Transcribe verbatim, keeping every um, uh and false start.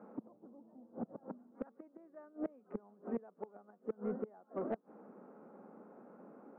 Ça fait des années qu'on suit la programmation du théâtre.